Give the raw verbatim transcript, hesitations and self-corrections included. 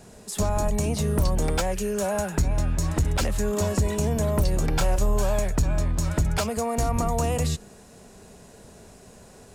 That's why I need you on the regular. And if it wasn't, you know it would never work. Got me going out my way to sh-